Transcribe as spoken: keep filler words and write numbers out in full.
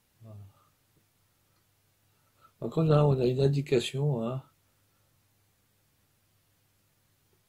Donc, on a, on a une indication, hein.